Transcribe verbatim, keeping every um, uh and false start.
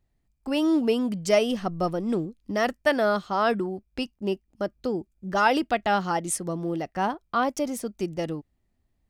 ಕ್ವಿಂಗ್ಮಿಂಗ್-ಜೈ ಹಬ್ಬವನ್ನು ನರ್ತನ, ಹಾಡು, ಪಿಕ್ನಿಕ್ ಮತ್ತು ಗಾಳಿಪಟ ಹಾರಿಸುವ ಮೂಲಕ ಆಚರಿಸುತ್ತಿದ್ದರು